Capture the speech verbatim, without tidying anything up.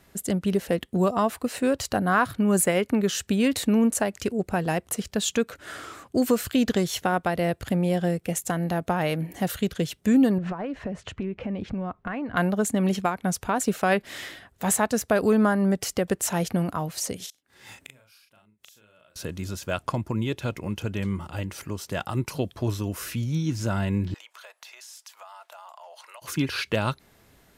Ist in Bielefeld uraufgeführt, danach nur selten gespielt. Nun zeigt die Oper Leipzig das Stück. Uwe Friedrich war bei der Premiere gestern dabei. Herr Friedrich, Bühnenweihfestspiel kenne ich nur ein anderes, nämlich Wagners Parsifal. Was hat es bei Ullmann mit der Bezeichnung auf sich? Als er dieses Werk komponiert hat, unter dem Einfluss der Anthroposophie. Sein Librettist war da auch noch viel stärker